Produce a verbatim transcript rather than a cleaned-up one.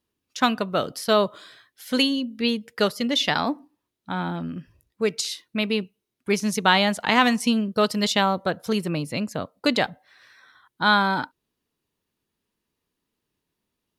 chunk of both. So flea beat Ghost in the Shell, um, which maybe recency bias. I haven't seen Ghost in the Shell, but Flea's amazing. So good job. Uh,